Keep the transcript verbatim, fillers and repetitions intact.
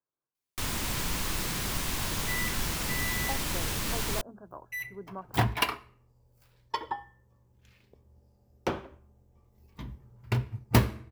After regular intervals, he would mutter.